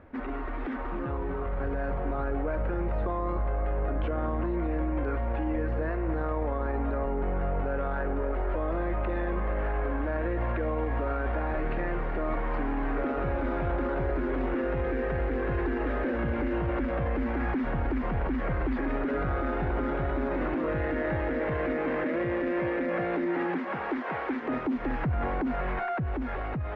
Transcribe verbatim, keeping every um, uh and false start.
No, I let my weapons fall. I'm drowning in the fears, and now I know that I will fall again and let it go, but I can't stop to love. To run away.